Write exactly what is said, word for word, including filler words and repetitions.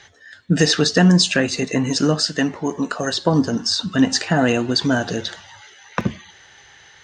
This was demonstrated in his loss of important correspondence when its carrier was murdered.